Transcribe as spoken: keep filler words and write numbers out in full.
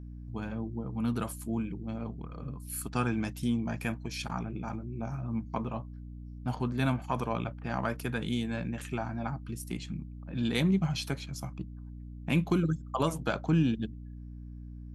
و... و... ونضرب فول وفطار المتين، بعد كده نخش على ال... على ال- على المحاضرة، ناخد لنا محاضرة ولا بتاع، وبعد كده ايه ن- نخلع نلعب بلاي ستيشن. الأيام دي ما وحشتكش يا صاحبي؟ يعني كل واحد خلاص بقى كل